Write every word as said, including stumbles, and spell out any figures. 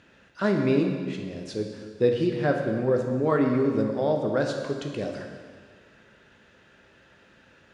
"I mean," she answered, "that he'd have been worth more to you than all the rest put together."